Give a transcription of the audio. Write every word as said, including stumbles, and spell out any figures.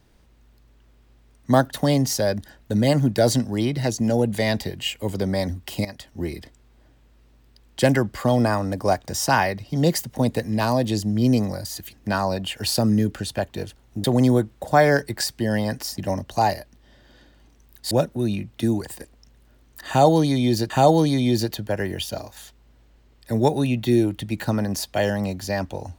Mark Twain said, "The man who doesn't read has no advantage over the man who can't read." Gender pronoun neglect aside, he makes the point that knowledge is meaningless if knowledge or some new perspective. So when you acquire experience, you don't apply it. So what will you do with it? How will you use it? How will you use it to better yourself? And what will you do to become an inspiring example